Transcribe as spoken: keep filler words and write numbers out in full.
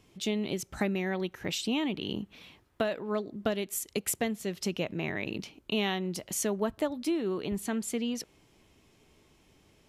religion is primarily Christianity, but re- but it's expensive to get married. And so what they'll do in some cities,